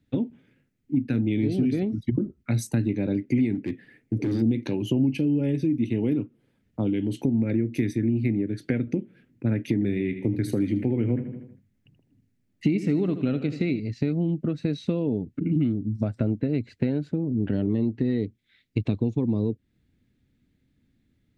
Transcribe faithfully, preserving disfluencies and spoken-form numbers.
y también en sí, su okay. distribución hasta llegar al cliente. Entonces me causó mucha duda eso y dije, bueno, hablemos con Mario, que es el ingeniero experto, para que me contextualice un poco mejor. Sí, seguro, claro que sí. Ese es un proceso bastante extenso. Realmente está conformado